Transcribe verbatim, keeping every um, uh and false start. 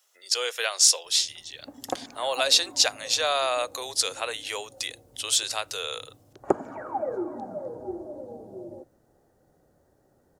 你就会非常熟悉这样。然后我来先讲一下归属者它的优点，就是它的